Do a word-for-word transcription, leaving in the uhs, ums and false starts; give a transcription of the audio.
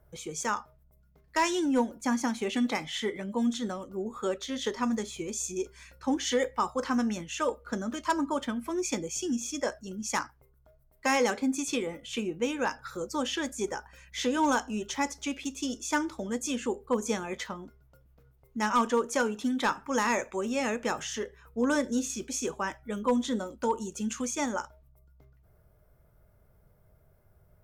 学校。该应用将向学生展示人工智能如何支持他们的学习，同时保护他们免受可能对他们构成风险的信息的影响。该聊天机器人是与微软合作设计的，使用了与 ChatGPT 相同的技术构建而成。南澳洲教育厅长布莱尔·博耶尔表示，无论你喜不喜欢，人工智能都已经出现了。